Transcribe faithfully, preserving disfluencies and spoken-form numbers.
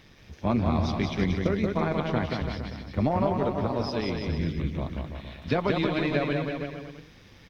Funhouse featuring thirty-five attractions. Come on over to Palisades Amusement Park. W N E W